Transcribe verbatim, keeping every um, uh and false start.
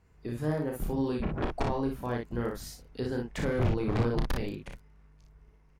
Even a fully qualified nurse isn't terribly well paid.